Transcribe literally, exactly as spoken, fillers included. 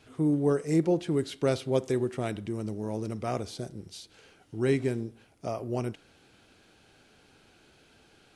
who were able to express what they were trying to do in the world in about a sentence. Reagan uh, wanted